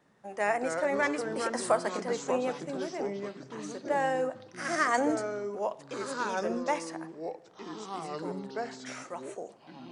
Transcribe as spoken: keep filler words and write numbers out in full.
And, uh, and he's coming around, he's, as far as I can tell, he's bringing everything with him. So, and what is even better, what is even better, truffle.